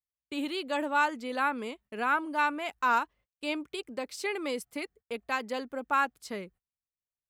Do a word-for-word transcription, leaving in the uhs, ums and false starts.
टिहरी गढ़वाल जिलामे राम गाममे आ केम्प्टीक दक्षिणमे स्थित एकटा जलप्रपात छै।